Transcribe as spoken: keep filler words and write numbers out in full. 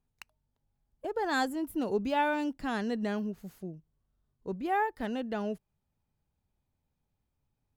ebe na azintina obiara nka ne dan ho fufu obiara ka ne dan ho